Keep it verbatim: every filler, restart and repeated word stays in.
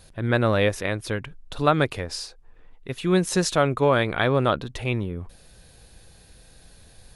And Menelaus answered, Telemachus, if you insist on going, I will not detain you.